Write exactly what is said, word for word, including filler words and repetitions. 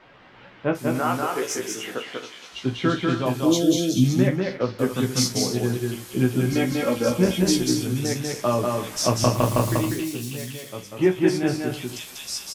That's not, not the fixity church. The church is a whole mix of different people. It is, it is a mix of ethnicity, it is a mix of, of, of, of, of, of giftedness.